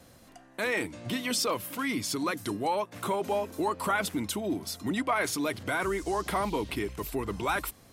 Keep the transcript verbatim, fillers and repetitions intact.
And get yourself free select DeWalt, Cobalt, or Craftsman tools when you buy a select battery or combo kit before the Black